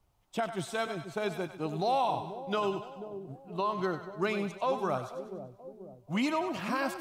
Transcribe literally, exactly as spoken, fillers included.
Chapter seven says that the law no longer reigns over us. We don't have to